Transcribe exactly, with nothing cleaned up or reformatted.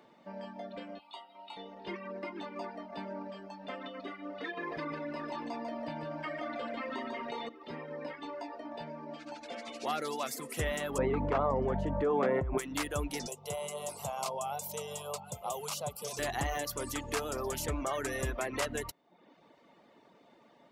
Why do I still care where you're going, what you're doing, when you don't give a damn how I feel? I wish I could've asked what you do, what's your motive, I never